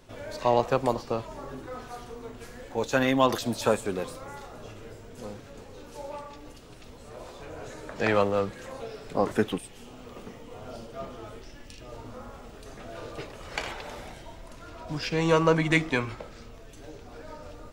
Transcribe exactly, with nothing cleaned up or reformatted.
Biz kahvaltı yapmadık da. Poğaça neyimi aldık şimdi çay söyleriz. Eyvallah abi. Afiyet olsun. Bu şeyin yanına bir gidelim diyorum.